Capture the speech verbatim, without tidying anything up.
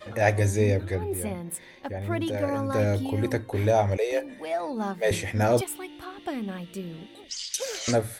إعجازية بجد يعني. Nonsense. A يعني pretty أنت girl like أنت you, كليتك كلية عملية. you will love me, ماشي، إحنا أه just like Papa and I do. أنا في